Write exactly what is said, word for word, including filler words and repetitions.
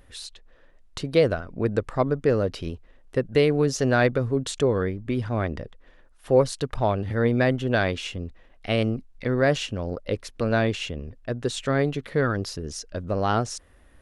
together with the probability that there was a neighbourhood story behind it, forced upon her imagination an irrational explanation of the strange occurrences of the last